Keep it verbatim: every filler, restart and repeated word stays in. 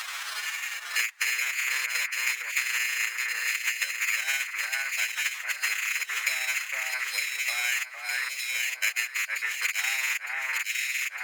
Wifi, adicional.